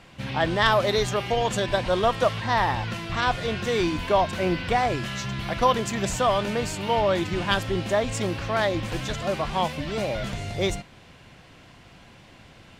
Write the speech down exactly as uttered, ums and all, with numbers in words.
And now it is reported that the loved-up pair have indeed got engaged. According to The Sun, Miss Lloyd, who has been dating Craig for just over half a year, is